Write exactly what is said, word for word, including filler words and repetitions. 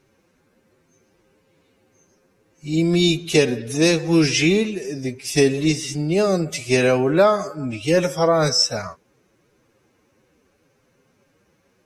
Imi yekker-d d agujil deg tallit-nni n tegrawla mgal Fransa.